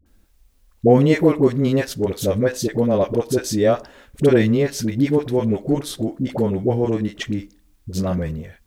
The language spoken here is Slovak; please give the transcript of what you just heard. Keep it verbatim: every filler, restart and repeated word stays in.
Po niekoľko dní neskôr sa v meste konala procesia, v ktorej niesli divotvornú kurdskú ikonu Bohorodičky znamenie.